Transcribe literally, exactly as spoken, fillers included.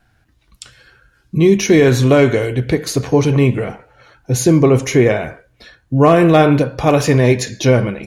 New Trier's logo depicts the Porta Nigra, a symbol of Trier, Rhineland-Palatinate, Germany.